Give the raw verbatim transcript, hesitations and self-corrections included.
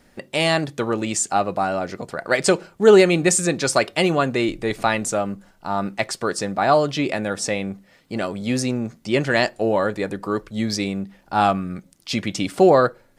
and the release of a biological threat, right? So really, I mean, this isn't just like anyone. They they find some um, experts in biology, and they're saying, you know, using the internet, or the other group using um, G P T four,